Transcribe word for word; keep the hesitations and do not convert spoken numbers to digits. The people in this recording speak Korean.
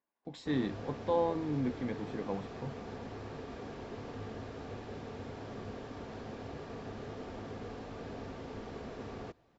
혹시 어떤 느낌의 도시를 가고 싶어?